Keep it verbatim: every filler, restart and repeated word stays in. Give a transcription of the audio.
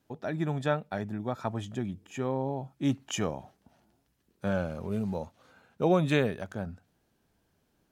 딸기 농장 아이들과 가보신 적 있죠? 있죠. 예, 우리는 뭐, 요건 이제 약간